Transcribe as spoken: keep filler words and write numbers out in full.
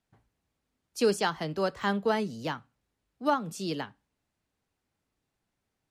就像很多贪官一样，忘记了